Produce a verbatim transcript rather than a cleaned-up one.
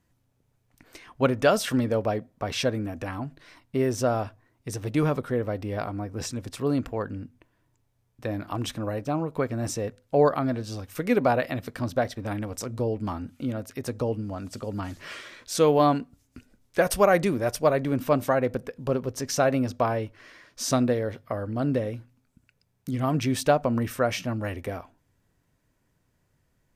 What it does for me, though, by by shutting that down is uh, is if I do have a creative idea, I'm like, listen, if it's really important, then I'm just going to write it down real quick and that's it. Or I'm going to just like forget about it. And if it comes back to me, then I know it's a gold mine. You know, it's it's a golden one. It's a gold mine. So um, that's what I do. That's what I do in Fun Friday. But but what's exciting is by Sunday or, or Monday, you know, I'm juiced up, I'm refreshed, and I'm ready to go.